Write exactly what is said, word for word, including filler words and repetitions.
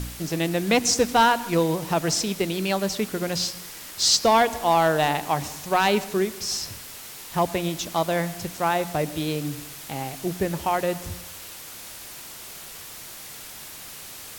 And in the midst of that, you'll have received an email this week. We're going to start our, uh, our Thrive groups, helping each other to thrive by being uh, open-hearted,